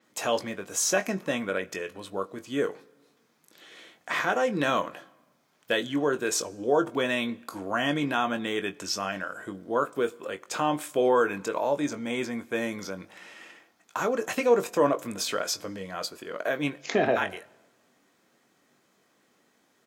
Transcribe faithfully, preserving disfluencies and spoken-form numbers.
tells me that the second thing that I did was work with you. Had I known that you were this award-winning, Grammy-nominated designer who worked with like Tom Ford and did all these amazing things, and I would, I think I would have thrown up from the stress, if I'm being honest with you. I mean, I,